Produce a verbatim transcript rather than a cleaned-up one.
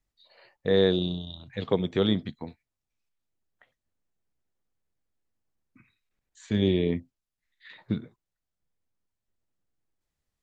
El, el Comité Olímpico. Sí.